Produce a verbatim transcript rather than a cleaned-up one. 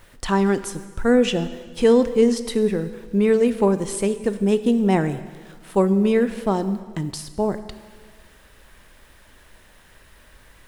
Tyrants of Persia killed his tutor merely for the sake of making merry, for mere fun and sport.